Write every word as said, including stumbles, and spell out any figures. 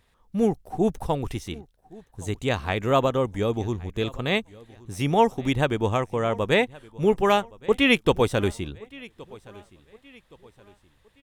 মোৰ খুব খং উঠিছিল যেতিয়া হায়দৰাবাদৰ ব্যয়বহুল হোটেলখনে জিমৰ সুবিধা ব্যৱহাৰ কৰাৰ বাবে মোৰ পৰা অতিৰিক্ত পইচা লৈছিল।